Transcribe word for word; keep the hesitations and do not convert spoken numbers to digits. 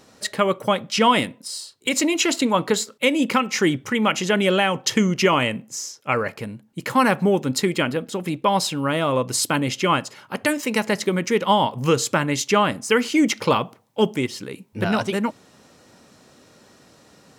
Mexico are quite giants. It's an interesting one because any country pretty much is only allowed two giants, I reckon. You can't have more than two giants. Obviously, Barca and Real are the Spanish giants. I don't think Atletico Madrid are the Spanish giants. They're a huge club, obviously, but no, not, I think- they're not...